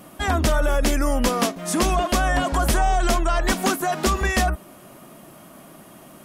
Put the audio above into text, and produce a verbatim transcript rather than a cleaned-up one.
Yangala ni numa. Jua maya kwa selonga nifuse tumie.